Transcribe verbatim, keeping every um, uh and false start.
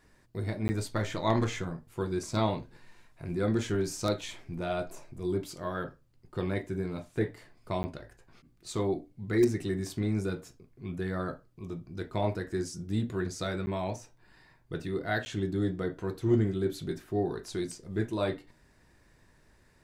We need a special embouchure for this sound, and the embouchure is such that the lips are connected in a thick contact. So basically this means that they are the, the contact is deeper inside the mouth, but you actually do it by protruding the lips a bit forward. So it's a bit like